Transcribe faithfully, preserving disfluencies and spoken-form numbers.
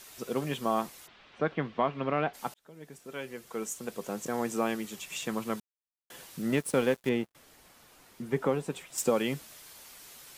również ma całkiem ważną rolę, aczkolwiek jest to trochę wykorzystany potencjał moim zdaniem i rzeczywiście można nieco lepiej wykorzystać w historii.